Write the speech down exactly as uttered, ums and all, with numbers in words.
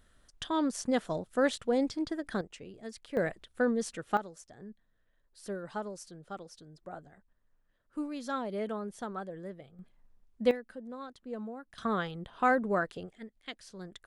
Tom Sniffle first went into the country as curate for Mister Fuddleston, Sir Huddleston Fuddleston's brother, who resided on some other living. There could not be a more kind, hard-working, and excellent